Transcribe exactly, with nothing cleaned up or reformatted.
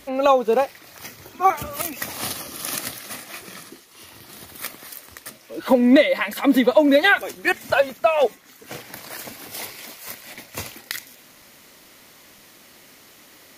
lâu rồi đấy. Không nể hàng xóm gì với ông đấy nhá. Mày biết tay tao.